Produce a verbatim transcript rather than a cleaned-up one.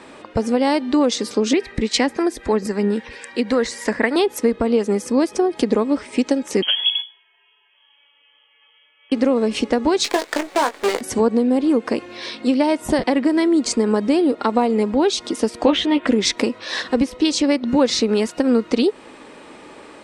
позволяет дольше служить при частом использовании и дольше сохранять свои полезные свойства кедровых фитонцидов. Кедровая фитобочка, компактная, с водной морилкой, является эргономичной моделью овальной бочки со скошенной крышкой, обеспечивает больше места внутри